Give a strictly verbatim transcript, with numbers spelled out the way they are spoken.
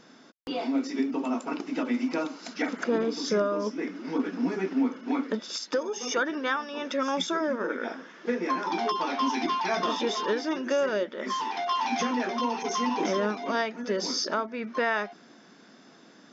Okay, so it's still shutting down the internal server. It just isn't good. I don't like this. I'll be back.